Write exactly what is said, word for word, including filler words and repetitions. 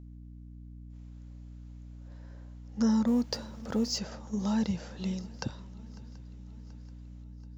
народ против ларри флинта